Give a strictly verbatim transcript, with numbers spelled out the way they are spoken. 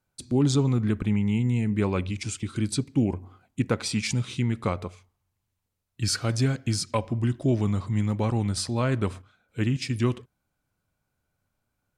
использованы для применения биологических рецептур и токсичных химикатов. Исходя из опубликованных Минобороны слайдов, речь идет